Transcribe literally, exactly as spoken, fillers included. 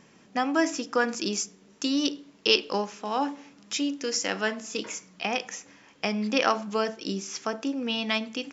number sequence is T eight O four three two seven six X and date of birth is fourteen May nineteen